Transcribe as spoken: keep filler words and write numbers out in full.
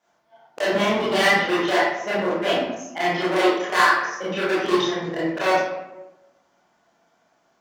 But men began to reject simple things and to write tracts, interpretations, and philosophy.